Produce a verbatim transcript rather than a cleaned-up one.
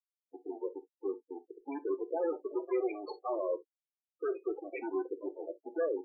The beginning of personal computers today.